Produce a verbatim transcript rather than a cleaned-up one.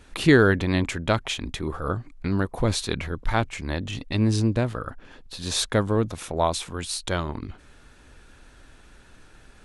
procured an introduction to her, and requested her patronage in his endeavor to discover the philosopher's stone.